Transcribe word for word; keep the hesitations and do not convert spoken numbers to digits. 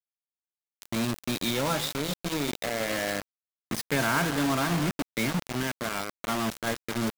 Sim, sim. E eu achei que é, esperaram, demoraram muito tempo, né, pra, pra lançar esse segundo